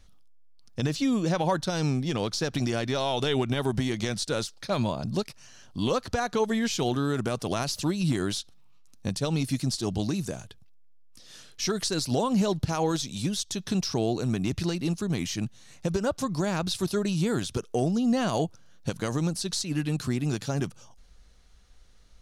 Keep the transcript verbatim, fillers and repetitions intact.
And if you have a hard time, you know, accepting the idea, oh, they would never be against us, come on. Look, look back over your shoulder at about the last three years and tell me if you can still believe that. Shirk says long-held powers used to control and manipulate information have been up for grabs for thirty years, but only now have governments succeeded in creating the kind of